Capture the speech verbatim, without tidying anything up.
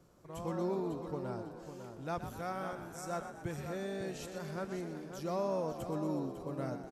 طلوع کند. لبخند زد بهشت همین جا طلوع کند.